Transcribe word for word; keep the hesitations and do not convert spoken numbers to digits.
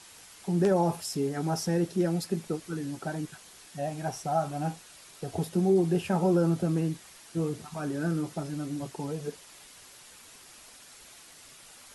com The Office. É uma série que é um escritor, o cara é engraçado, né? Eu costumo deixar rolando também, tô trabalhando, fazendo alguma coisa.